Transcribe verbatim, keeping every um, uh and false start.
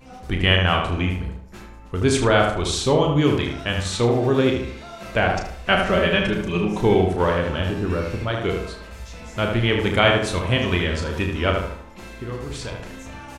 began now to leave me, for this raft was so unwieldy and so overladen that, after I had entered the little cove where I had landed the rest of my goods, not being able to guide it so handily as I did the other, it overset.